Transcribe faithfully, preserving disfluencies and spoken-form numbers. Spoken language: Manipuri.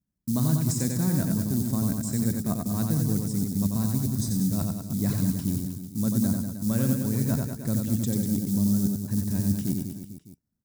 ꯃꯍꯥꯛꯀꯤ ꯁꯔꯀꯥꯔꯅ ꯃꯄꯨꯡ ꯐꯥꯅ ꯁꯦꯝꯒꯠꯄ ꯃꯥꯗꯔꯕꯣꯔꯗꯁꯤꯡ ꯃꯄꯥꯟꯗꯒꯤ ꯄꯨꯁꯤꯟꯕ ꯌꯥꯍꯟꯈꯤ, ꯃꯗꯨꯅ ꯃꯔꯝ ꯑꯣꯏꯔꯒ ꯀꯝꯄ꯭ꯌꯨꯇꯔꯒꯤ ꯃꯃꯜ ꯍꯟꯊꯍꯟꯈꯤ꯫